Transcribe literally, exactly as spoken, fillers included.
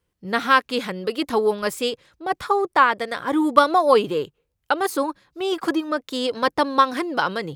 ꯅꯍꯥꯛꯀꯤ ꯍꯟꯕꯒꯤ ꯊꯧꯑꯣꯡ ꯑꯁꯤ ꯃꯊꯧ ꯇꯥꯗꯅ ꯑꯔꯨꯕ ꯑꯃ ꯑꯣꯏꯔꯦ ꯑꯃꯁꯨꯡ ꯃꯤ ꯈꯨꯗꯤꯡꯃꯛꯀꯤ ꯃꯇꯝ ꯃꯥꯡꯍꯟꯕ ꯑꯃꯅꯤ꯫